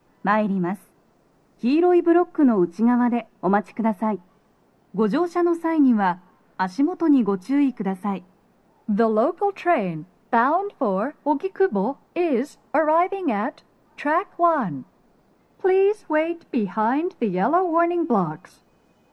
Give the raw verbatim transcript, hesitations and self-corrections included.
参ります。黄色いブロックの内側でお待ちください。ご乗車の際には足元にご注意ください。The local train bound for Ogikubo is arriving at track one. Please wait behind the yellow warning blocks.